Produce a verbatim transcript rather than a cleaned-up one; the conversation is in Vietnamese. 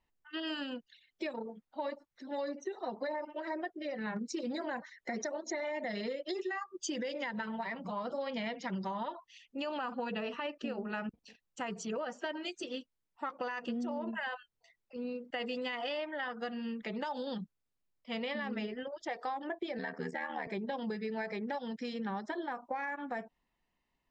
Ừm, kiểu hồi hồi trước ở quê em cũng hay mất điện lắm chị, nhưng mà cái chõng tre đấy ít lắm, chỉ bên nhà bà ngoại em có thôi, nhà em chẳng có. Nhưng mà hồi đấy hay Ừ. kiểu làm trải chiếu ở sân ấy chị, hoặc là cái chỗ Ừ. mà ừm, tại vì nhà em là gần cánh đồng, thế nên là Ừ. mấy lũ trẻ con mất điện là cứ ra ngoài cánh đồng, bởi vì ngoài cánh đồng thì nó rất là quang và